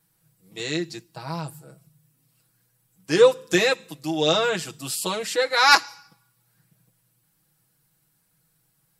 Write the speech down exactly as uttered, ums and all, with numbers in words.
meditava. Deu tempo do anjo do sonho chegar.